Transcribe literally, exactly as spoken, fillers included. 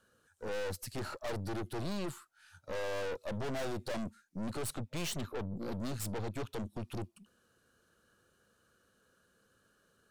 з таких арт-директорів, або навіть там мікроскопічних, одних з багатьох там культур.